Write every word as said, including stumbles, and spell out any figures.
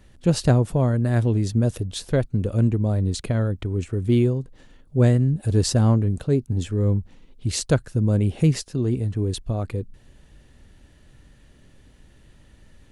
Just how far Natalie's methods threatened to undermine his character was revealed when, at a sound in Clayton's room, he stuck the money hastily into his pocket.